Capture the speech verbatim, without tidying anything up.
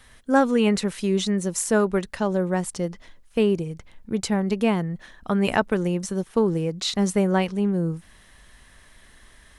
Lovely interfusions of sobered color rested, faded, returned again, on the upper leaves of the foliage as they lightly moved.